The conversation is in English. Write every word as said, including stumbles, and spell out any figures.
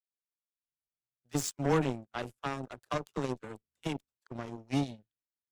This morning I found a calculator taped to my Wii.